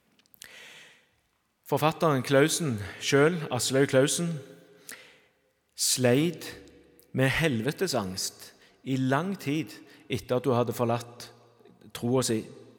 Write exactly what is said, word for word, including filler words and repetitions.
Forfatteren Klausen selv, Aslaug Klausen, sleit med helvetesangst i lang tid etter at hun hadde forlatt troen sin.